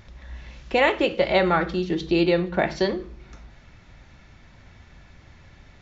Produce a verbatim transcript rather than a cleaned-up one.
can I take the M R T to Stadium Crescent